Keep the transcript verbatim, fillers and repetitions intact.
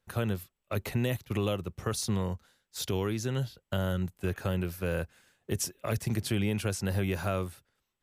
kind of, I connect with a lot of the personal stories in it, and the kind of, uh, it's, I think it's really interesting how you have